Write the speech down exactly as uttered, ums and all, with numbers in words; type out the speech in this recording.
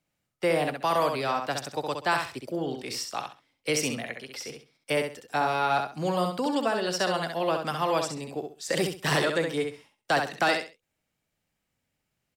teen parodiaa tästä koko tähtikultista esimerkiksi. Että äh, mulla on tullut välillä sellainen olo, että mä haluaisin niinku selittää jotenkin, tai, tai